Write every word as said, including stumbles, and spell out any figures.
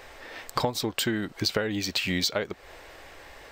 Console two is very easy to use out the